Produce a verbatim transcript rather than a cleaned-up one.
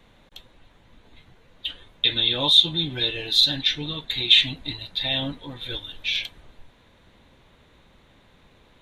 It may also be read at a central location in a town or village.